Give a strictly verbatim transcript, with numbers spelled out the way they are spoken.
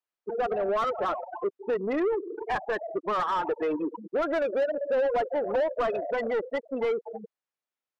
We're talking in water talk. It's the new F X for a Honda, baby. We're going to get them sold like this Volkswagen. Spend your sixty days